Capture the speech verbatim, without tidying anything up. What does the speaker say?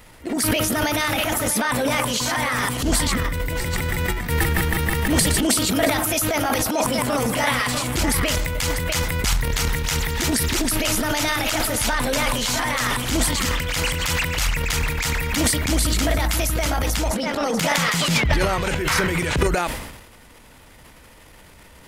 Úspěch znamená nechat se svát do nějaký šarát. Musíš Musíš, musíš mrdat systém, abys mohl mít plnou garáž. Úspěch Úspěch, úspěch znamená nechat se svát do nějaký šarát. Musíš Musíš, musíš mrdat systém, abys mohl mít plnou garáž. Dělám rapy v zemi, kde prodám